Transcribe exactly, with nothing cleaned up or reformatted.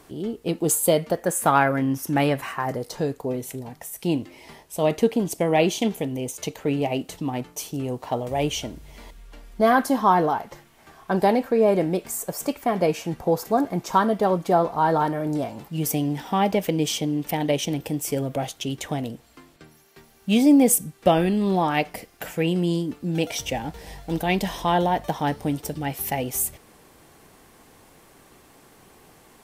It was said that the sirens may have had a turquoise-like skin, so I took inspiration from this to create my teal coloration. Now to highlight. I'm going to create a mix of Stick Foundation Porcelain and China Doll Gel Eyeliner and Yang using High Definition Foundation and Concealer Brush G twenty. Using this bone-like creamy mixture, I'm going to highlight the high points of my face.